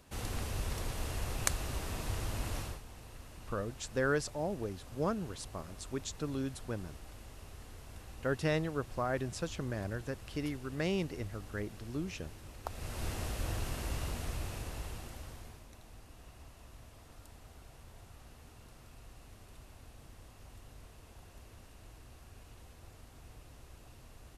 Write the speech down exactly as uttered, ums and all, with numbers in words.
Approach, there is always one response which deludes women. D'Artagnan replied in such a manner that Kitty remained in her great delusion.